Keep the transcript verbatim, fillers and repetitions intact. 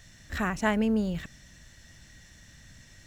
ค่ะใช่ไม่มีค่ะ